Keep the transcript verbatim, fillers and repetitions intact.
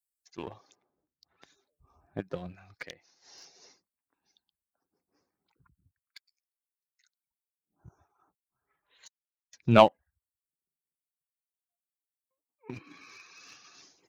Tu? È donna, okay. No.